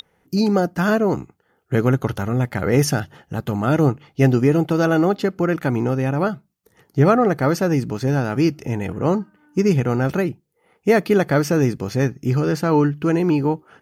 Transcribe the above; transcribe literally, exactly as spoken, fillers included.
y mataron. Luego le cortaron la cabeza, la tomaron y anduvieron toda la noche por el camino de Arabá. Llevaron la cabeza de Isboset a David en Hebrón y dijeron al rey: He aquí la cabeza de Isboset, hijo de Saúl, tu enemigo,